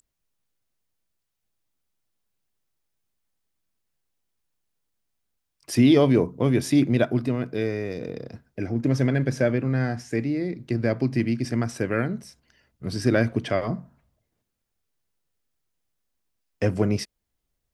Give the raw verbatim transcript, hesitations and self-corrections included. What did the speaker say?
Sí, obvio, obvio, sí. Mira, última, eh, en las últimas semanas empecé a ver una serie que es de Apple T V que se llama Severance. No sé si la has escuchado. Es buenísima.